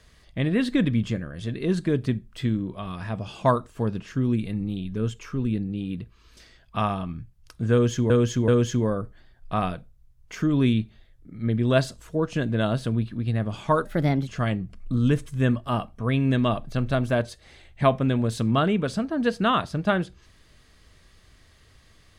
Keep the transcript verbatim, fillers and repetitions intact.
And it is good to be generous. It is good to to uh, have a heart for the truly in need, those truly in need, um, those who are those who are those who are uh, truly maybe less fortunate than us, and we we can have a heart for them to try and lift them up, bring them up. Sometimes that's helping them with some money, but sometimes it's not. Sometimes